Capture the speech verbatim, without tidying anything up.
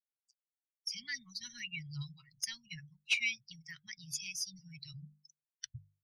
請問我想去元朗橫洲楊屋村要搭乜嘢車先去到